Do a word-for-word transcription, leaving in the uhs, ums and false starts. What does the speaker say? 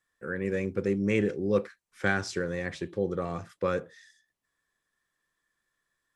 or anything, but they made it look faster and they actually pulled it off. But